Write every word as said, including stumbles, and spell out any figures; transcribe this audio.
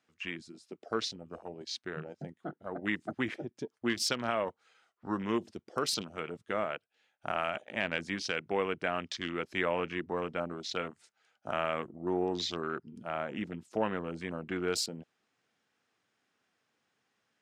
of Jesus, the person of the Holy Spirit. I think uh, we've we've we've somehow removed the personhood of God, uh, and as you said, boil it down to a theology, boil it down to a set of uh, rules or uh, even formulas. You know, do this and